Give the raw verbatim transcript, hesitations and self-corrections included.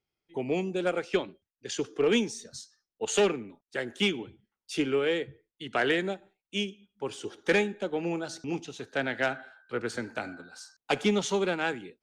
común de la región, de sus provincias, Osorno, Yanquihue, Chiloé y Palena, y por sus treinta comunas, muchos están acá representándolas. Aquí no sobra nadie,